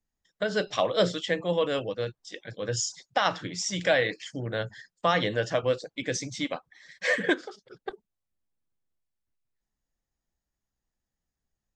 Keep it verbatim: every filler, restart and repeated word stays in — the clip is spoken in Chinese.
但是跑了二十圈过后呢，我的脚我的膝大腿膝盖处呢发炎了差不多一个星期吧。